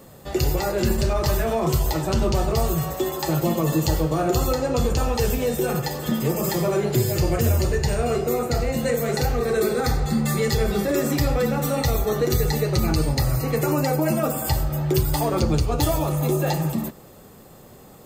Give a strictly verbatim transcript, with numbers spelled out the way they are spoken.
Compadres, de este lado tenemos al santo patrón, San Juan Bautista, compadre. No olvidemos que estamos de fiesta y vamos a pasar la bien chica, compañía, la potencia de oro y toda esta gente paisano que de verdad, mientras ustedes sigan bailando, la potencia sigue tocando, compadre. Así que estamos de acuerdo. Órale, pues, continuamos, dice.